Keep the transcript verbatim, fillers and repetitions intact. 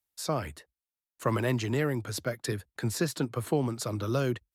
site. From an engineering perspective, consistent performance under load